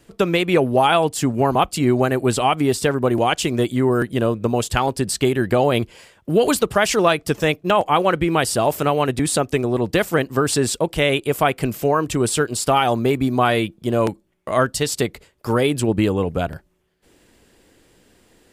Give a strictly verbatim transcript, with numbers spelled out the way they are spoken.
took them maybe a while to warm up to you when it was obvious to everybody watching that you were, you know, the most talented skater going. What was the pressure like to think, no, I want to be myself and I want to do something a little different versus, okay, if I conform to a certain style, maybe my, you know, artistic grades will be a little better?